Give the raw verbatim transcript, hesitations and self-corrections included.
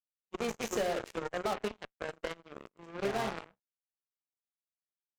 this is a a lot of things happen then you you realise